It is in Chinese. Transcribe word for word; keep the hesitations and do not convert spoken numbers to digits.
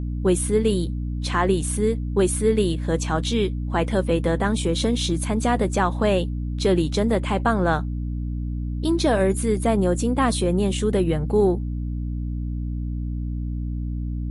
卫斯理、查理斯·卫斯理和乔治·怀特菲德当学生时参加的教会，这里真的太棒了。因着儿子在牛津大学念书的缘故，